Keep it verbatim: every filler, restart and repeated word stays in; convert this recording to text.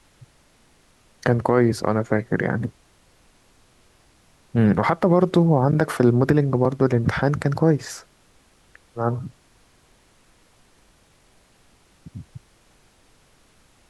كان كويس انا فاكر يعني. مم. وحتى برضو عندك في الموديلنج برضو الامتحان كان كويس. نعم.